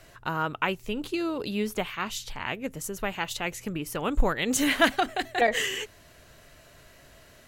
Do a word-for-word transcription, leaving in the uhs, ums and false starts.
Um, I think you used a hashtag. This is why hashtags can be so important. Sure.